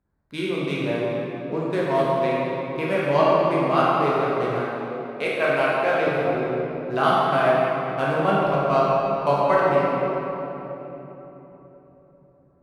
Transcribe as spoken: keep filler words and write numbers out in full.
ਕੀ ਹੁੰਦੀ ਹੈ, ਉਸ ਦੇ ਹੌਂਸਲੇ ਕਿਵੇਂ ਮੌਤ ਨੂੰ ਵੀ ਮਾਤ ਦੇ ਸਕਦੇ ਹਨ, ਇਹ ਕਰਨਾਟਕਾ ਦੇ ਮਸ਼ਹੂਰ ਲਾਂਸ ਨਾਇਕ ਹਨੁਮਨ ਥੱਪਾ ਕੋੱਪੜ ਨੇ